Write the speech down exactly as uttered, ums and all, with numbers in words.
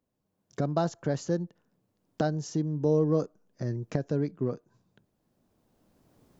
Gambas Crescent Tan Sim Boh Road and Caterick Road